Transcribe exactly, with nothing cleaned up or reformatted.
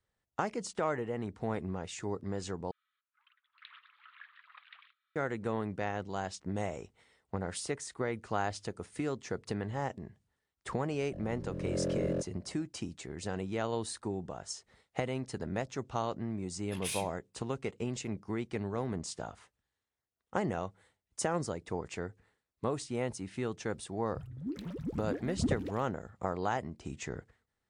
I could start at any point in my short, miserable life. Started going bad last May when our sixth grade class took a field trip to Manhattan. twenty-eight mental case kids and two teachers on a yellow school bus heading to the Metropolitan Museum of Art to look at ancient Greek and Roman stuff. I know, it sounds like torture. Most Yancey field trips were. But Mister Brunner, our Latin teacher,